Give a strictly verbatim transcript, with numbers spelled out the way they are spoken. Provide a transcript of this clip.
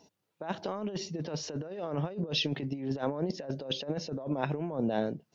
وقت آن رسیده تا صدای آنهایی باشیم که دیرزمانی است از داشتن صدا محروم مانده‌اند.